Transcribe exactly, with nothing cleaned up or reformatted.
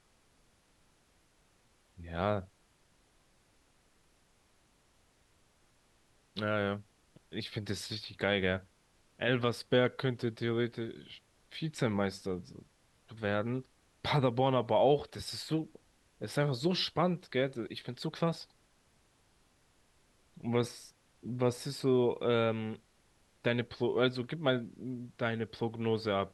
Ja, ja, ja. Ich finde das richtig geil, gell? Elversberg könnte theoretisch Vizemeister so werden. Paderborn aber auch. Das ist so, es ist einfach so spannend, gell? Ich finde es so krass. Was, was ist so, ähm, deine Pro, also gib mal deine Prognose ab.